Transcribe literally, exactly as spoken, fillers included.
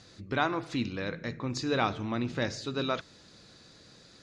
Il brano "Filler" è considerato un manifesto della